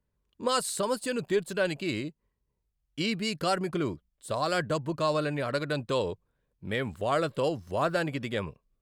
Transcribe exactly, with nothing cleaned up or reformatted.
మా సమస్యను తీర్చడానికి ఇబి కార్మికులు చాలా డబ్బు కావాలని అడగడంతో మేం వాళ్ళతో వాదానికి దిగాము.